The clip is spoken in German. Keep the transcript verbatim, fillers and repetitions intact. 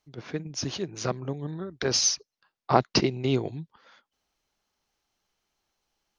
befinden sich in Sammlungen des Athenäum.